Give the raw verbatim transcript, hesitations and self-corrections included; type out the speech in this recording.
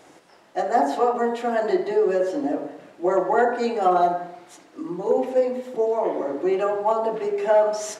And that's what we're trying to do, isn't it? We're working on moving forward. We don't want to become